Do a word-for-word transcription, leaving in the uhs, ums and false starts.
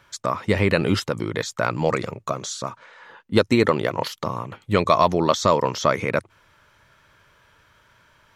ja heidän ystävyydestään Morian kanssa ja tiedonjanostaan, jonka avulla Sauron sai heidät